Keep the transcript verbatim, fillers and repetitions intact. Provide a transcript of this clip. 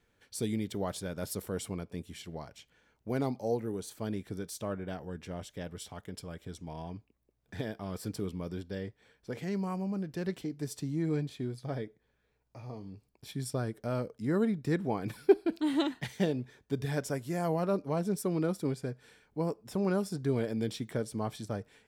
So you need to watch that. That's the first one I think you should watch. When I'm Older was funny because it started out where Josh Gad was talking to like his mom, and, uh, since it was Mother's Day. It's like, hey, Mom, I'm going to dedicate this to you. And she was like, um, she's like, uh, you already did one. And the dad's like, yeah, why don't, why isn't someone else doing it? Said, well, someone else is doing it. And then she cuts him off. She's like,